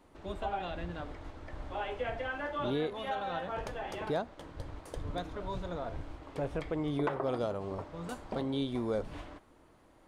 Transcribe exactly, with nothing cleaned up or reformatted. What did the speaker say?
कौन सा लगा रहे हैं जनाब? ये कौन सा लगा रहे हैं? क्या कैपेसिटर कौन सा लगा रहे हैं? कैपेसिटर पंजी यू एफ का लगा रहा हूँ। कौन सा? पंजी यू एफ।